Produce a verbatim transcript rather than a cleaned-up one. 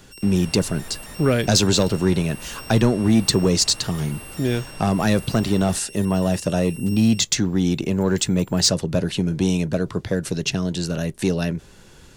me different right. as a result of reading it. I don't read to waste time. Yeah. Um, I have plenty enough in my life that I need to read in order to make myself a better human being and better prepared for the challenges that I feel I'm